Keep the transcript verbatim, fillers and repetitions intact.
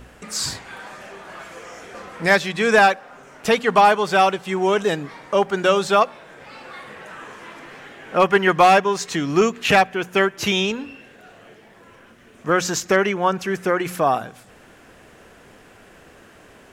And as you do that, take your Bibles out, if you would, and open those up. Open your Bibles to Luke chapter thirteen, verses thirty-one through thirty-five.